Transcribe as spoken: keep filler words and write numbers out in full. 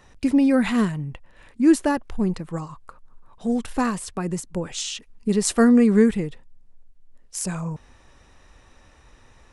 Give me your hand. Use that point of rock. Hold fast by this bush. It is firmly rooted. So.